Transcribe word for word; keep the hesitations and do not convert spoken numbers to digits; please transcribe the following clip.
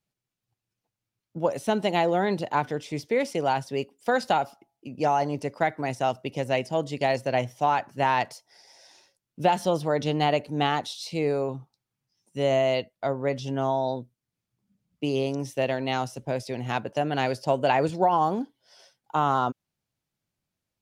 What something I learned after Truspiracy last week. First off, y'all, I need to correct myself because I told you guys that I thought that vessels were a genetic match to the original beings that are now supposed to inhabit them, and I was told that I was wrong. Um